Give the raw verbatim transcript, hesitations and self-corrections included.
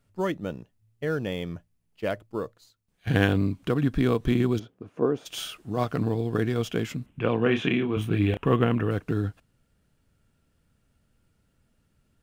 Breutmann, air name Jack Brooks. And W P O P was the first rock and roll radio station. Del Racy was the program director.